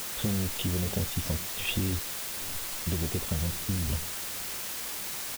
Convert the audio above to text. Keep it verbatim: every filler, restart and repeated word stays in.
qui venait ainsi sanctifier devait être invincible.